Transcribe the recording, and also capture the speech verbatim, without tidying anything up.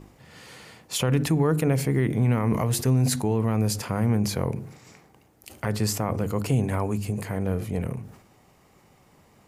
started to work, and I figured, you know, I was still in school around this time, and so I just thought, like, okay, now we can kind of, you know,